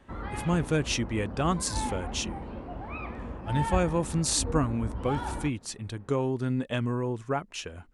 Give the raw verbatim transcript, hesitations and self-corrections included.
if my virtue be a dancer's virtue, and if I have often sprung with both feet into gold and emerald rapture,